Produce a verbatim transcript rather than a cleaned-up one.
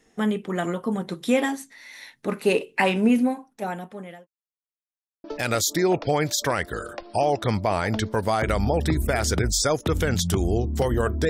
manipularlo como tú quieras, porque ahí mismo te van a poner algo. And a Steel Point Striker, all combined to provide a multifaceted self-defense tool for your daily